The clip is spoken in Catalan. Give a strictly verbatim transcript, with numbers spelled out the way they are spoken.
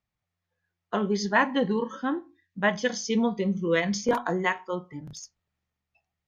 El bisbat de Durham va exercir molta influència al llarg del temps.